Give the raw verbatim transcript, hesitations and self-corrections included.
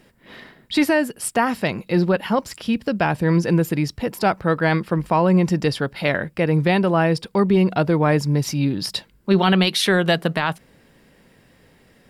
She says staffing is what helps keep the bathrooms in the city's Pit Stop program from falling into disrepair, getting vandalized, or being otherwise misused. We want to make sure that the bath